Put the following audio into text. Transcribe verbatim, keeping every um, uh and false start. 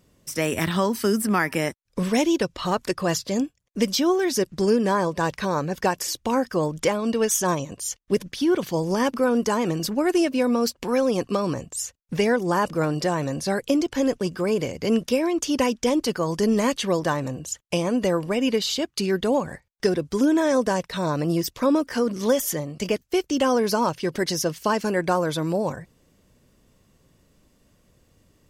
Today at Whole Foods Market. Ready to pop the question? The jewelers at Blue Nile dot com have got sparkle down to a science with beautiful lab-grown diamonds worthy of your most brilliant moments. Their lab-grown diamonds are independently graded and guaranteed identical to natural diamonds, and they're ready to ship to your door. Go to Blue Nile dot com and use promo code LISTEN to get fifty dollars off your purchase of five hundred dollars or more.